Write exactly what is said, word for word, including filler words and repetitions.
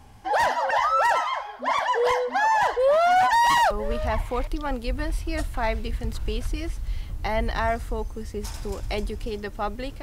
So we have forty-one gibbons here, five different species, and our focus is to educate the public.